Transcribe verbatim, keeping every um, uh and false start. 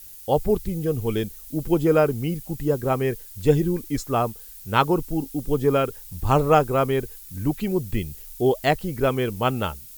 অপর তিনজন হলেন উপজেলার মীরকুটিয়া গ্রামের জহিরুল ইসলাম, নাগরপুর উপজেলার ভারড়া গ্রামের লুকিমউদ্দিন ও একই গ্রামের মান্নান